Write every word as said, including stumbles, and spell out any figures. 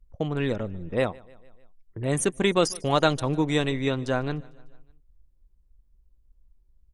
포문을 열었는데요. 랜스 프리버스 공화당 전국위원회 위원장은